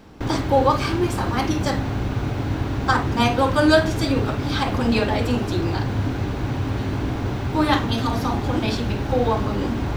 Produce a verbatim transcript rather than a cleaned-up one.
แต่กูก็แค่ไม่สามารถที่จะตัดแม็กแล้วก็เลือกที่จะอยู่กับพี่ไห่คนเดียวได้จริงๆอะกูอยากมีเขาสองคนในชีวิตกูอะมึง